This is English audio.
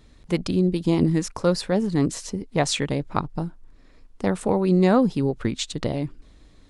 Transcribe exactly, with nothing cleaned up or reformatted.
The dean began his close residence yesterday, Papa. Therefore we know he will preach today.